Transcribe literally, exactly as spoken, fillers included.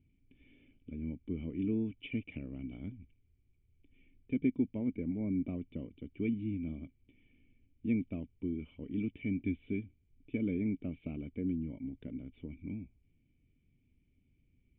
là nhưng mà bữa họ ilu check caravan đó thế bây cô bảo để món tàu chậu cho chuối gì nó nhưng tàu bữa họ ilu thêm từ xứ thế là nhưng tàu xả là tên mình nhọ một cận là xuân nó